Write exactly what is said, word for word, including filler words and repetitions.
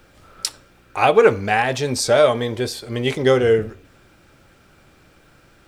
I would imagine so. I mean, just, I mean, you can go to